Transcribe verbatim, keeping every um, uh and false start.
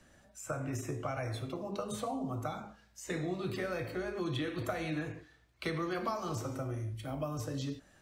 saber separar isso. Eu tô contando só uma, tá? Segundo que, que o Diego tá aí, né? Quebrou minha balança também. Tinha uma balança de...